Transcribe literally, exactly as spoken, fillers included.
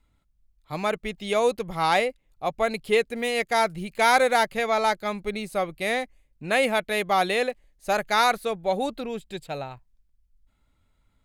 हमर पितियौत भाय अपन खेतमे एकाधिकार राखयवला कम्पनीसभकेँ नहि हटयबा लेल सरकारसँ बहुत रुष्ट छलाह।